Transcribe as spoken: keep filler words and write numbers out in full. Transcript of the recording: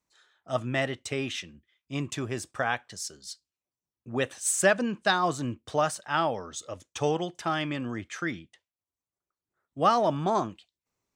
of meditation into his practices. With seven thousand plus hours of total time in retreat, while a monk,